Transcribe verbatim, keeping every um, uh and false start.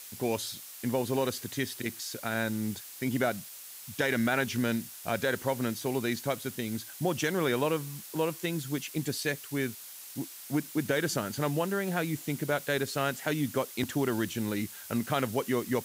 of course, involves a lot of statistics and thinking about data management, uh, data provenance, all of these types of things. More generally, a lot of a lot of things which intersect with, with with data science. And I'm wondering how you think about data science, how you got into it originally, and kind of what your your